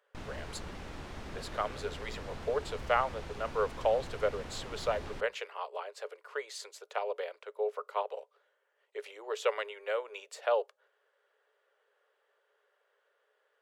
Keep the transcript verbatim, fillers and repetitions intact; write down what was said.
Ramsey. This comes as recent reports have found that the number of calls to veteran suicide prevention hotlines have increased since the Taliban took over Kabul. If you or someone you know needs help,